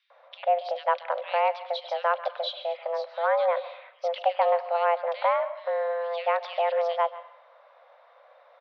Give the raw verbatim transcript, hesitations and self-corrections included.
Кількість раптом проєктів чи запитів чи фінансування наскільки вони впливають на те, як ці організації